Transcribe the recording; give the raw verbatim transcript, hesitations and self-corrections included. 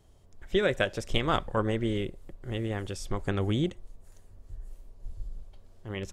I feel like that just came up, or maybe maybe I'm just smoking the weed. I mean, it's